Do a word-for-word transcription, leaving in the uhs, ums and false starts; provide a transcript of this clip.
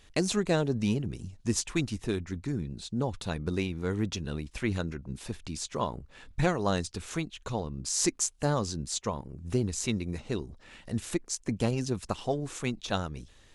As regarded the enemy, this twenty-third Dragoons, not, I believe, originally three hundred fifty strong, paralysed a French column six thousand strong, then ascending the hill, and fixed the gaze of the whole French army.